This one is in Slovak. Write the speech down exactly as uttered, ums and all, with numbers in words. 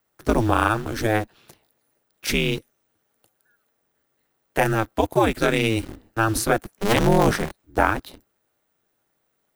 ktorú mám, že či ten pokoj, ktorý nám svet nemôže dať,